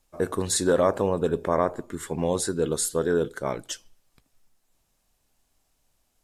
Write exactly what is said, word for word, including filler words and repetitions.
È considerata una delle parate più famose della storia del calcio.